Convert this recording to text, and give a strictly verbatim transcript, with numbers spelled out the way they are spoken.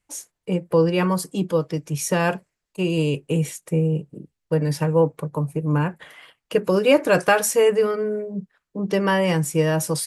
eh, podríamos hipotetizar que este, bueno, es algo por confirmar, que podría tratarse de un, un tema de ansiedad social.